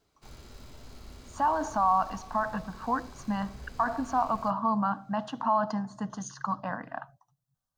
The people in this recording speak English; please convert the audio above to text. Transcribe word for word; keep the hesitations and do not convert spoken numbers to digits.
Sallisaw is part of the Fort Smith, Arkansas-Oklahoma Metropolitan Statistical Area.